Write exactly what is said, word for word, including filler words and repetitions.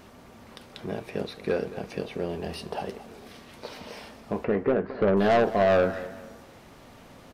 And that feels good. That feels really nice and tight. Okay, good. So now our